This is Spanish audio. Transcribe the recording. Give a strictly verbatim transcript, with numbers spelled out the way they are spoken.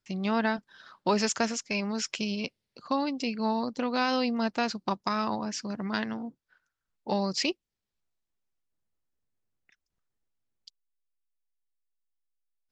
señora, o esos casos que vimos que joven llegó drogado y mata a su papá o a su hermano, o sí,